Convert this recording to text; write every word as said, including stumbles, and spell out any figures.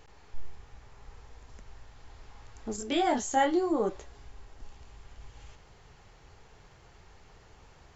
сбер салют